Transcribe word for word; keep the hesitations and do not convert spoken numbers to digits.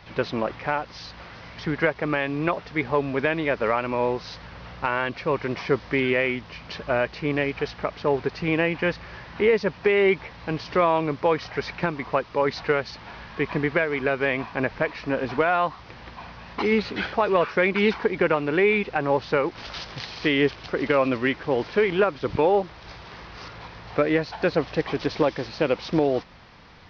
She doesn't like cats. She would recommend not to be home with any other animals, and children should be aged uh, teenagers, perhaps older teenagers. He is a big and strong and boisterous. He can be quite boisterous, but he can be very loving and affectionate as well. He's, he's quite well trained. He is pretty good on the lead, and also he is pretty good on the recall too. He loves a ball, but he has, does have a particular dislike, as I said, of small